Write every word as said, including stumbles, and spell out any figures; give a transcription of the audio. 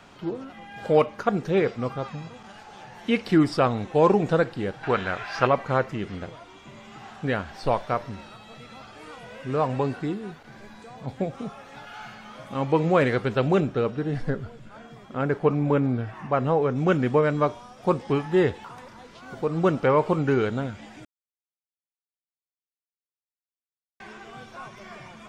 ตัวโหดขั้นเทพเนาะครับอีคิวสั่งพอรุ่งธนเกียรติควรแล้วสลับคาทีมแล้วเนี่ยสอกกับเรื่องเบิ้งตีเอาเบิ้งมวยนี่ก็เป็นตะมึนเติบอยู่ดิอันนี้คนมึนบ้านเฮาเอิ้นมึนนี่บ่แม่นว่าคนปึกดิคนมึนแปลว่าคนเดือดนะ